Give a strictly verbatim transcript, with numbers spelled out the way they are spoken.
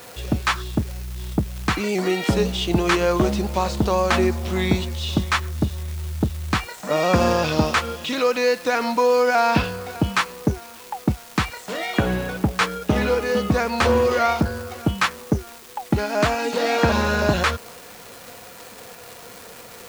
He mean say she know yeah waiting pastor they preach. Ah, kilo de tambora, kilo de tambora, yeah yeah.